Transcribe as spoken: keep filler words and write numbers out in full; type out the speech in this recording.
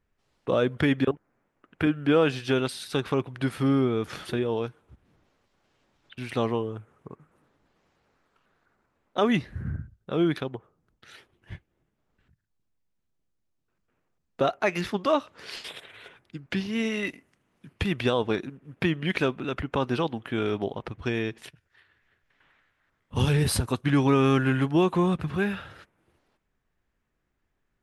Bah, il me paye bien. Il me paye bien, j'ai déjà cinq fois la coupe de feu, euh, pff, ça y est, en vrai. C'est juste l'argent. euh. Ah oui! Ah oui, oui, clairement. Bah, à Gryffondor, il me payait... Il me payait bien, en vrai. Il me payait mieux que la, la plupart des gens, donc euh, bon, à peu près... Ouais, cinquante mille euros le, le- le mois, quoi, à peu près.